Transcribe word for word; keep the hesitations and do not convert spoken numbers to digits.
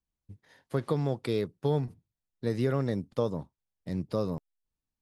Fue como que, ¡pum!, le dieron en todo, en todo.